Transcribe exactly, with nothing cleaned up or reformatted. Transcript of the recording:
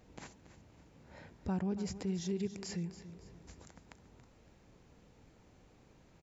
породистые жеребцы